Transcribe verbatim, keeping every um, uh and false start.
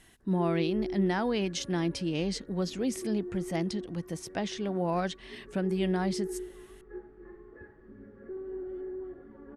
Maureen, now aged ninety-eight, was recently presented with a special award from the United States